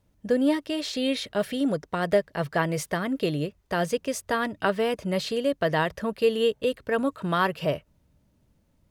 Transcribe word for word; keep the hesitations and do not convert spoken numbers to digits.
दुनिया के शीर्ष अफीम उत्पादक अफगानिस्तान के लिए ताजिकिस्तान अवैध नशीले पदार्थों के लिए एक प्रमुख मार्ग है।